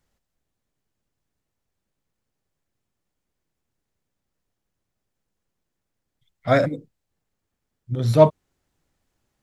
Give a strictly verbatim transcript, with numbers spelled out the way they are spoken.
ع- بالظبط.